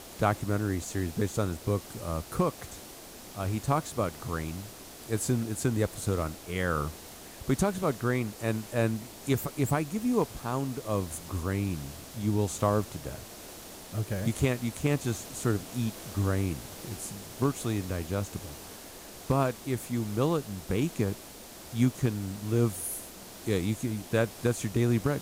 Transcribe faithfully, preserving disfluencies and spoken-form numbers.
documentary series based on his book, uh, Cooked. Uh, he talks about grain. It's in it's in the episode on air. But he talks about grain, and, and if if I give you a pound of grain, you will starve to death. Okay. You can't you can't just sort of eat grain. It's virtually indigestible. But if you mill it and bake it, you can live. Yeah, you can. That that's your daily bread.